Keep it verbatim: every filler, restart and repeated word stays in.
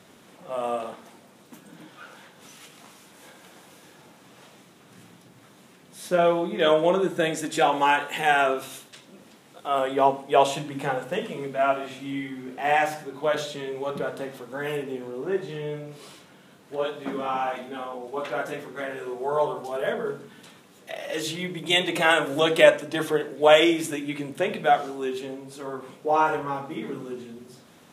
Uh, so, you know, one of the things that y'all might have, uh, y'all y'all should be kind of thinking about as you ask the question, what do I take for granted in religion? What do I, you know, what do I take for granted in the world or whatever? As you begin to kind of look at the different ways that you can think about religions or why there might be religions,